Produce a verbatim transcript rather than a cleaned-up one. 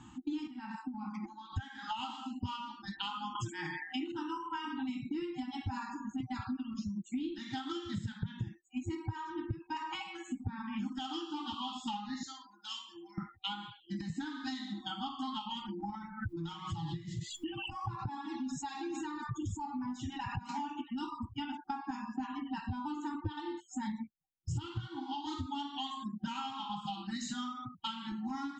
bien de la foi. Et nous allons prendre les deux dernières parties de cette armure aujourd'hui. Et cette partie ne peut pas être séparée. You cannot talk about salvation without the word. And in the same way, you cannot talk about the word without salvation. Nous ne pouvons pas parler du salut sans toutefois mentionner la parole. Et de l'autre côté, on ne peut pas parler de la parole sans parler du salut. Sometimes we always want us to doubt our salvation and the word